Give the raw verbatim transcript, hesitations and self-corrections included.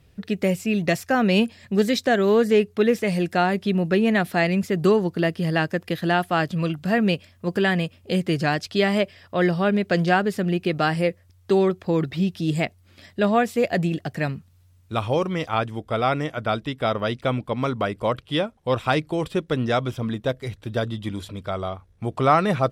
की तहसील डस्का में गुज़िश्ता रोज़ एक पुलिस एहलकार की मुबैना फायरिंग से दो वकला की हलाकत के खिलाफ आज मुल्क भर में वकला ने एहतजाज किया है और लाहौर में पंजाब असम्बली के बाहर तोड़ फोड़ भी की है। लाहौर से अदील अकरम। लाहौर में आज वकला ने अदालती कार्रवाई का मुकम्मल बाइकआउट किया और हाई कोर्ट से पंजाब असम्बली तक एहतजाजी जुलूस निकाला। वकला ने